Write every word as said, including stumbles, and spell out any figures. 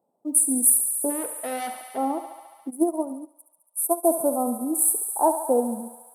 six E R un zéro huit cent quatre-vingt-dix à Feld.